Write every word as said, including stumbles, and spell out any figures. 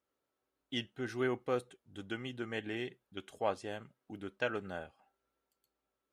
Il peut jouer aux postes de demi de mêlée, de troisième ou de talonneur.